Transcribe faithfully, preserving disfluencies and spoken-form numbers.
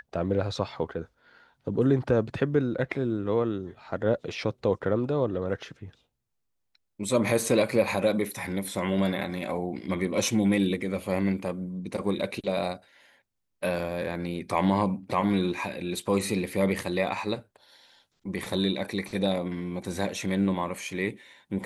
تعملها صح وكده. طب قول لي، انت بتحب الاكل اللي هو الحراق الشطه والكلام ده ولا مالكش فيه؟ بص انا بحس الاكل الحراق بيفتح النفس عموما يعني، او ما بيبقاش ممل كده، فاهم؟ انت بتاكل اكله آه يعني طعمها طعم الح- السبايسي اللي فيها بيخليها احلى، بيخلي الاكل كده ما تزهقش منه، معرفش ليه.